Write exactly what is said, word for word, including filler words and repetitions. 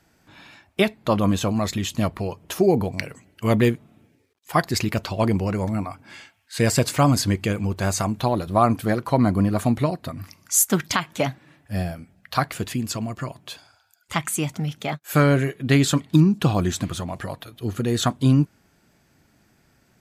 Ett av dem i somras lyssnade jag på två gånger. Och jag blev faktiskt lika tagen båda gångerna. Så jag sett fram så mycket mot det här samtalet. Varmt välkommen Gunilla von Platen. Stort tack. Eh, tack för ett fint sommarprat. Tack så jättemycket. För dig som inte har lyssnat på sommarpratet och för dig som inte